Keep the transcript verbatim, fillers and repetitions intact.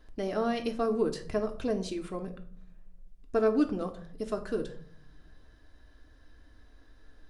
Nay, I, if I would, cannot cleanse you from it. But I would not, if I could.